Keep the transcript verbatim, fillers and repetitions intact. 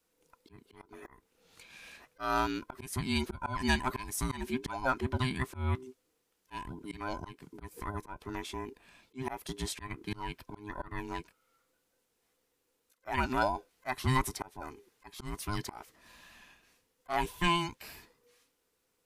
Um, okay, so eating food, oh, and then, okay, so then if you don't want people to eat your food, you know, like, with or without permission, you have to just straight up be like, when you're ordering, like, I don't know, actually, that's a tough one, actually, that's really tough. I think,